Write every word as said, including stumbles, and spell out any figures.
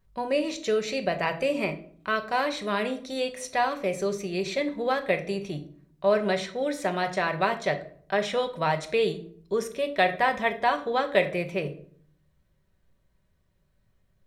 उमेश जोशी बताते हैं, आकाशवाणी की एक स्टाफ एसोसिएशन हुआ करती थी और मशहूर समाचार वाचक अशोक वाजपेयी उसके कर्ता धर्ता हुआ करते थे।